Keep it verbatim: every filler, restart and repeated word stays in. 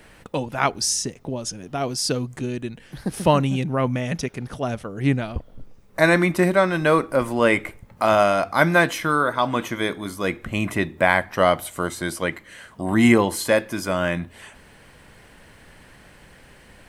oh, that was sick, wasn't it? That was so good and funny and romantic and clever, you know. And I mean, to hit on a note of like, uh, I'm not sure how much of it was like painted backdrops versus like real set design.